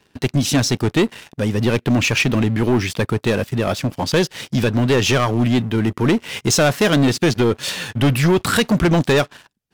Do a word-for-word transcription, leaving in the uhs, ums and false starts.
technicien à ses côtés, bah, il va directement chercher dans les bureaux juste à côté à la Fédération française, il va demander à Gérard Houllier de l'épauler, et ça va faire une espèce de, de duo très complémentaire.